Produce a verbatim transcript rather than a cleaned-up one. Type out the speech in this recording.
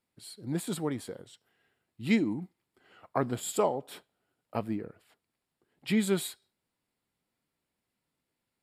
And this is what he says. You are the salt of the earth. Jesus